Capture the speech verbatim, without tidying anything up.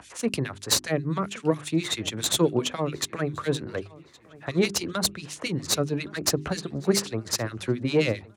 thick enough to stand much rough usage of a sort which I will explain presently, and yet it must be thin so that it makes a pleasant whistling sound through the air.